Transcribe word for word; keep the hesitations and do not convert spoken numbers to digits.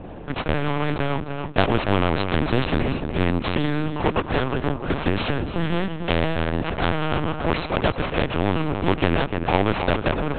That was when I was transitioning into corporate paralegal positions, and um, of course I got the schedule and looking at all the stuff that